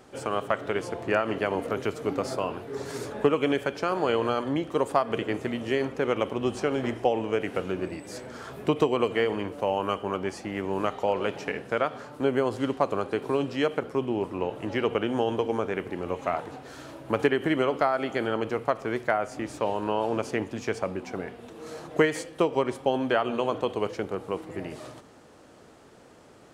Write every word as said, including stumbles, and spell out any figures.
Sono a Factory S P A, mi chiamo Francesco Tassone. Quello che noi facciamo è una microfabbrica intelligente per la produzione di polveri per l'edilizia. Tutto quello che è un intonaco, un adesivo, una colla, eccetera, noi abbiamo sviluppato una tecnologia per produrlo in giro per il mondo con materie prime locali. Materie prime locali che nella maggior parte dei casi sono una semplice sabbia e cemento. Questo corrisponde al novantotto per cento del prodotto finito.